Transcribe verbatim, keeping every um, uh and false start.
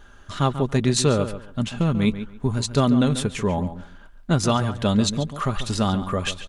have what they deserve, and Hermie, who has done no such wrong, as I have done, is not crushed as I am crushed.